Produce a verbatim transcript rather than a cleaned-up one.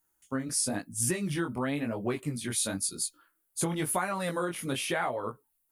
spring scent zings your brain and awakens your senses. So when you finally emerge from the shower,